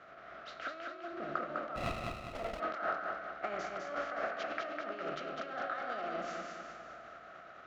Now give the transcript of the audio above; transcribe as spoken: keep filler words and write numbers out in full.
As chicken with ginger onions.